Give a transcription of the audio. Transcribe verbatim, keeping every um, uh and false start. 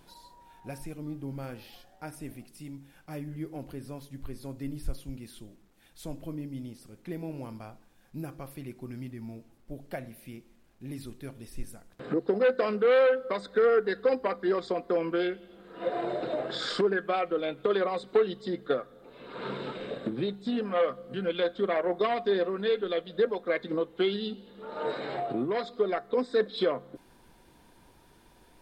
La cérémonie d'hommage à ces victimes a eu lieu en présence du président Denis Sassou Nguesso. Son premier ministre, Clément Mwamba, n'a pas fait l'économie des mots pour qualifier les auteurs de ces actes. Le Congo est en deuil parce que des compatriotes sont tombés sous les balles de l'intolérance politique, victimes d'une lecture arrogante et erronée de la vie démocratique de notre pays, lorsque la conception